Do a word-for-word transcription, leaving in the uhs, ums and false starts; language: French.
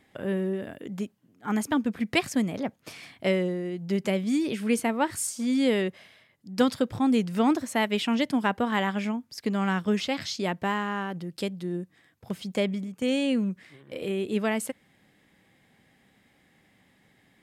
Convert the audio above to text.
euh, des, un aspect un peu plus personnel euh, de ta vie. Je voulais savoir si euh, d'entreprendre et de vendre, ça avait changé ton rapport à l'argent. Parce que dans la recherche, il n'y a pas de quête de profitabilité. Ou, et, et voilà, ça...